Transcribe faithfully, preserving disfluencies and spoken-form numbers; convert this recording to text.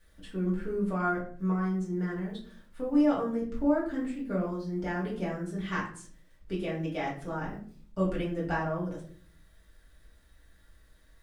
to improve our minds and manners, for we are only poor country girls in dowdy gowns and hats, began the gadfly, opening the battle with a